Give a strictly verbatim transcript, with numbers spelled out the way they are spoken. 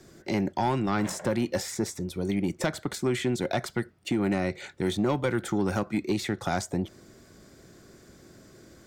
and online study assistance. Whether you need textbook solutions or expert Q and A, there's no better tool to help you ace your class than